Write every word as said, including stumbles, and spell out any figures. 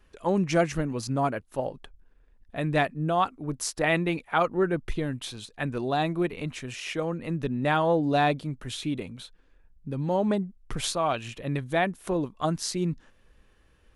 own judgment was not at fault, and that notwithstanding outward appearances and the languid interest shown in the now lagging proceedings, the moment presaged an event full of unseen